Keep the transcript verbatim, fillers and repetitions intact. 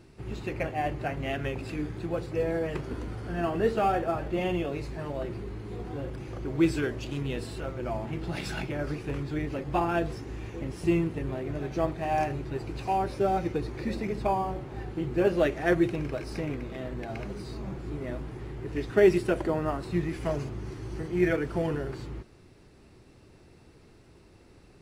just to kind of add dynamic to, to what's there. And, and then on this side, uh, Daniel, he's kind of like the, the wizard genius of it all. He plays like everything. So he has like vibes and synth and like another drum pad, and he plays guitar stuff, he plays acoustic guitar. He does like everything but sing, and uh, it's, you know, if there's crazy stuff going on, it's usually from, from either of the corners.